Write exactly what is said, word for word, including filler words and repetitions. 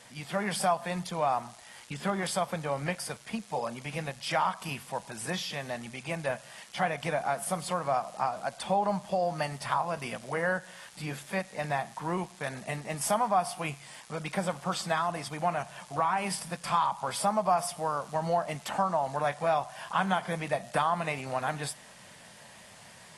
You throw yourself into um, you throw yourself into a mix of people, and you begin to jockey for position, and you begin to try to get a, a, some sort of a, a, a totem pole mentality of where do you fit in that group. And, and, and some of us, we because of personalities, we want to rise to the top. Or some of us, we're, we're more internal, and we're like, well, I'm not going to be that dominating one. I'm just...